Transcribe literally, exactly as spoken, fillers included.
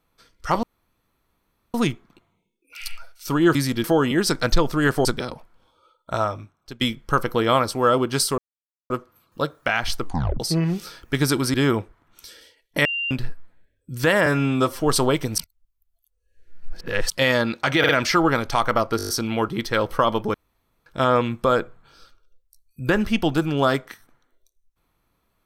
probably three or easy to four years until three or four years ago. Um, to be perfectly honest, where I would just sort of like bash the prequels mm-hmm. because it was easy to do. And then The Force Awakens. And again, I'm sure we're going to talk about this in more detail probably. Um, but then people didn't like